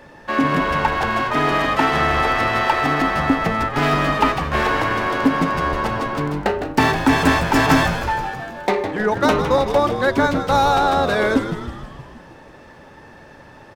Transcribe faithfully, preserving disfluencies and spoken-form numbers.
Yo canto porque cantar es